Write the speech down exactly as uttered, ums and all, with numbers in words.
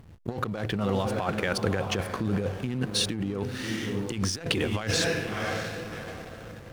Welcome back to another Loft Podcast. I got Jeff Kuliga in studio, Executive Vice